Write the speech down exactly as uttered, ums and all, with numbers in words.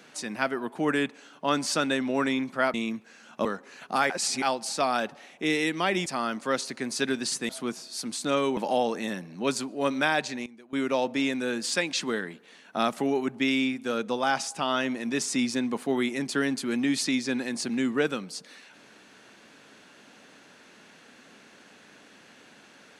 and have it recorded on Sunday morning, perhaps or I see outside. It might be time for us to consider this thing with some snow of all in. Was imagining that we would all be in the sanctuary uh, for what would be the, the last time in this season before we enter into a new season and some new rhythms.